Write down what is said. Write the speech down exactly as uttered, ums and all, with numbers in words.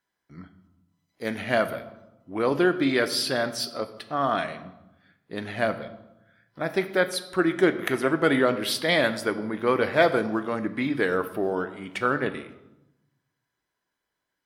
in heaven? Will there be a sense of time in heaven? And I think that's pretty good, because everybody understands that when we go to heaven, we're going to be there for eternity.